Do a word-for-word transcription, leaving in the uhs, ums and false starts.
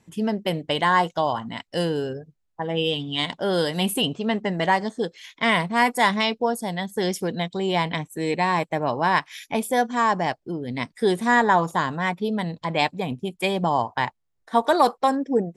ที่มันเป็นไปได้ก่อนน่ะเอออะไรอย่างเงี้ยเออในสิ่งที่มันเป็นไปได้ก็คืออ่าถ้าจะให้พวกฉันน่ะซื้อชุดนักเรียนอ่ะซื้อได้แต่แบบว่าไอ้เสื้อผ้าแบบอื่นน่ะคือถ้าเราสามารถที่มันอะแดปอย่างที่เจ้บอกอ่ะเขาก็ลดต้นทุน